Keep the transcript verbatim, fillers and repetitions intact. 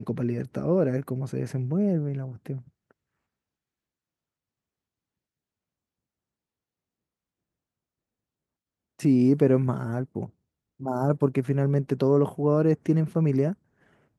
Copa Libertadores, a ver cómo se desenvuelve la cuestión. Sí, pero es mal, po. Mal, porque finalmente todos los jugadores tienen familia